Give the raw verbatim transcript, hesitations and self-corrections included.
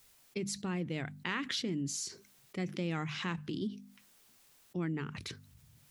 It's by their actions that they are happy or not.